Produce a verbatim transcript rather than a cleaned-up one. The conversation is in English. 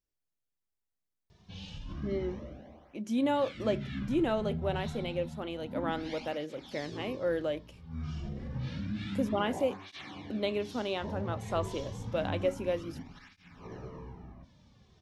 Hmm. Do you know, like, do you know, like, when I say negative twenty, like, around what that is, like, Fahrenheit? Or, like, because when I say negative twenty, I'm talking about Celsius, but I guess you guys use.